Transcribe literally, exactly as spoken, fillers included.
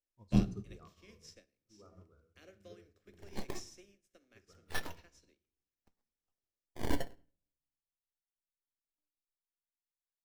But in acute settings, added volume quickly exceeds the maximum capacity.